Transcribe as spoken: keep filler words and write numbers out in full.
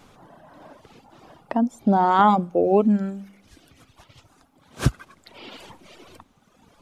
Ganz nah am Boden.